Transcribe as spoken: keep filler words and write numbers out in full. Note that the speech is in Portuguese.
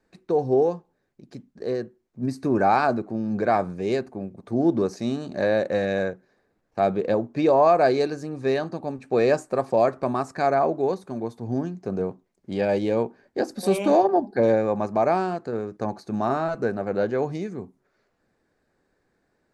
torrou e que é misturado com graveto, com tudo, assim, é, é, sabe? É o pior, aí eles inventam como, tipo, extra forte pra mascarar o gosto, que é um gosto ruim, entendeu? E aí eu... E as pessoas É, tomam, porque é mais barata, estão acostumadas, e na verdade é horrível.